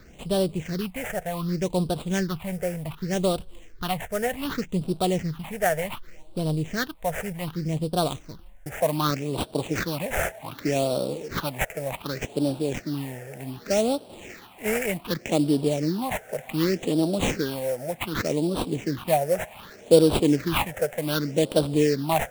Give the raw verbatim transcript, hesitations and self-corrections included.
Ciudad de Tijarite se ha reunido con personal docente e investigador para exponernos sus principales necesidades y analizar posibles líneas de trabajo. Formar los profesores, porque ya sabes que nuestra experiencia es muy limitada, e intercambio de alumnos, porque tenemos eh, muchos alumnos licenciados, pero se necesita tener becas de máster.